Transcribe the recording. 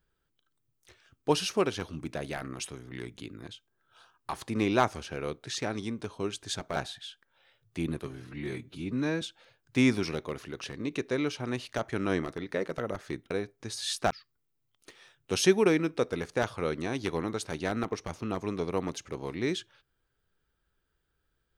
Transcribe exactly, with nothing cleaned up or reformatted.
Πόσες φορές έχουν πει τα Γιάννενα στο βιβλίο Guinness? Αυτή είναι η λάθος ερώτηση αν γίνεται χωρίς τις απαντήσεις. Τι είναι το βιβλίο Guinness, τι είδους ρεκόρ φιλοξενεί και τέλος αν έχει κάποιο νόημα τελικά η καταγραφή του. Στις συστάσεις. Το σίγουρο είναι ότι τα τελευταία χρόνια, γεγονότα τα Γιάννενα προσπαθούν να βρουν τον δρόμο της προβολής